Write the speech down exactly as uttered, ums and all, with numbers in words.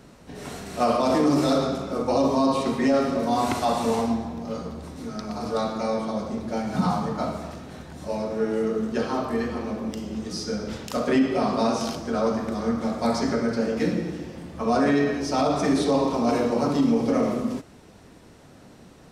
खातिन हज़रात, बहुत बहुत शुक्रिया तमाम आप लोगों हज़रात का और ख़वातीन का यहाँ आने का। और यहाँ पे हम अपनी इस तकरीब का आगाज़ तिलावत कलाम का पाक से करना चाहेंगे। हमारे साथ से इस वक्त हमारे बहुत ही मोहतरम